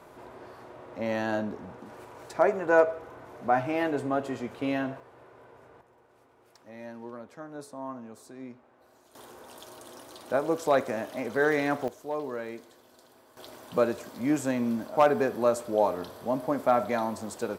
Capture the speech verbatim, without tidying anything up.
and tighten it up by hand as much as you can. And we're going to turn this on, and you'll see that looks like a, a very ample flow rate, but it's using quite a bit less water, one point five gallons instead of